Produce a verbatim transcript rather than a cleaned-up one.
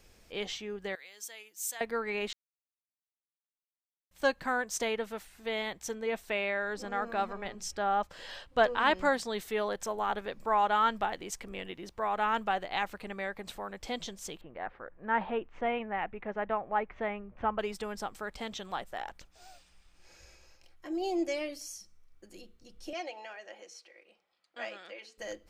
issue. There is a segregation. The current state of events and the affairs and our mm-hmm. government and stuff, but mm-hmm. I personally feel it's a lot of it brought on by these communities, brought on by the African Americans for an attention-seeking effort. And I hate saying that because I don't like saying somebody's doing something for attention like that. I mean, there's you, you can't ignore the history, right? Mm-hmm. There's the